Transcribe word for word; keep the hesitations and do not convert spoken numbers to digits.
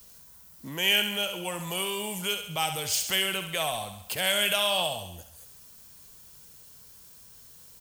Men were moved by the Spirit of God, carried on